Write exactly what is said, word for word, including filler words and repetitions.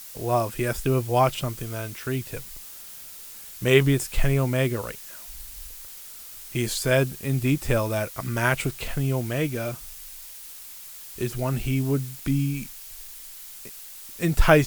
love. He has to have watched something that intrigued him. Maybe it's Kenny Omega right now. He said in detail that a match with Kenny Omega is one he would be enticed